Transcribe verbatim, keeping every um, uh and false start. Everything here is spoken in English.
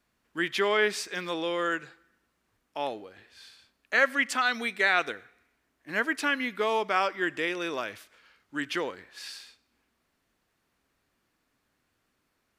Rejoice in the Lord always. Every time we gather, and every time you go about your daily life, rejoice.